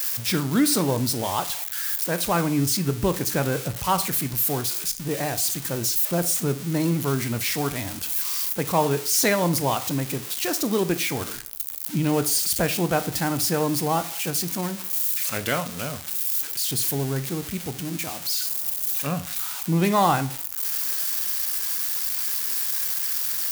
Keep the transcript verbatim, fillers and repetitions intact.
Jerusalem's lot. That's why when you see the book, it's got an apostrophe before the S, because that's the main version of shorthand. They call it Salem's Lot to make it just a little bit shorter. You know what's special about the town of Salem's Lot, Jesse Thorne? I don't know. It's just full of regular people doing jobs. Oh. Moving on.